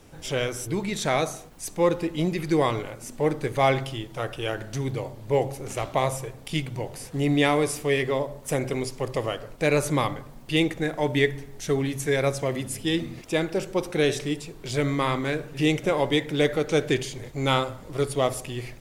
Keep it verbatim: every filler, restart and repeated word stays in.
Przez długi czas sporty indywidualne, sporty walki takie jak judo, boks, zapasy, kickboks nie miały swojego centrum sportowego. Teraz mamy piękny obiekt przy ulicy Racławickiej. Chciałem też podkreślić, że mamy piękny obiekt lekkoatletyczny na wrocławskich